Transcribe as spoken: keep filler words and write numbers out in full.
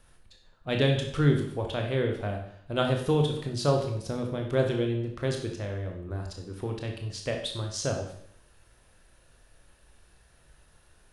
I don't approve of what I hear of her, and I have thought of consulting some of my brethren in the presbytery on the matter before taking steps myself.